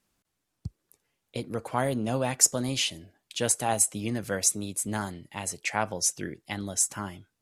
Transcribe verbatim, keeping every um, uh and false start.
It required no explanation, just as the universe needs none as it travels through endless time.